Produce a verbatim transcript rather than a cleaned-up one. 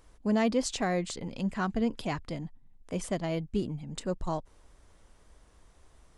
When I discharged an incompetent captain, they said I had beaten him to a pulp.